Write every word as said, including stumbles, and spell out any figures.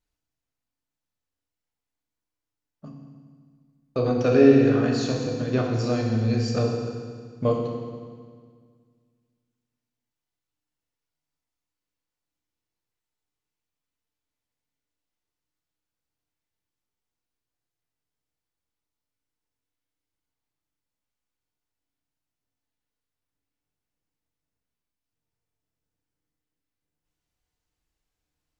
طب انت ليه عايز شفت نجاح في الديزاين؟ يعني ايه السبب برضه؟